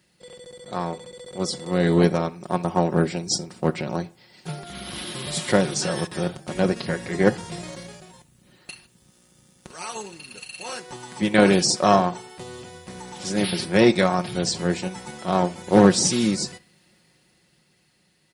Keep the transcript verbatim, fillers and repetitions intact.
Um, wasn't familiar with on, on the home versions, unfortunately. Let's try this out with the, another character here. Round one. If you notice, uh, his name is Vega on this version. Um, overseas,